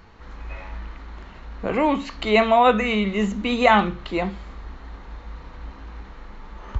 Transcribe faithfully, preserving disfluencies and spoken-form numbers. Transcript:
русские молодые лесбиянки